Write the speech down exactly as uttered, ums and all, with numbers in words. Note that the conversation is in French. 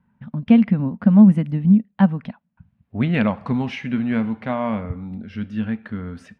En quelques mots, comment vous êtes devenu avocat ? Oui, alors comment je suis devenu avocat ? euh, Je dirais que c'est